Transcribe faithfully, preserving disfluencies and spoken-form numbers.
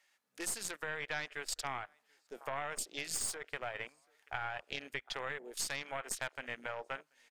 This is a very dangerous time. The virus is circulating uh, in Victoria. We've seen what has happened in Melbourne.